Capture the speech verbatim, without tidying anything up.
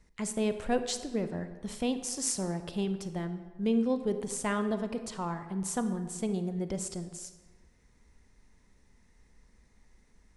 As they approached the river, the faint susurra came to them, mingled with the sound of a guitar and someone singing in the distance.